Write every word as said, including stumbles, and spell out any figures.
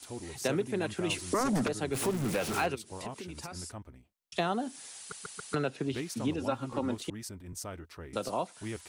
damit wir natürlich besser gefunden werden. Also tippt in die Taste Sterne, kann natürlich jede Sache kommentieren da drauf.